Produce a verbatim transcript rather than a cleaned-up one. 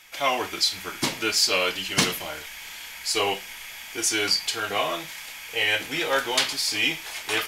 power this inverter, this uh, dehumidifier. So this is turned on, and we are going to see if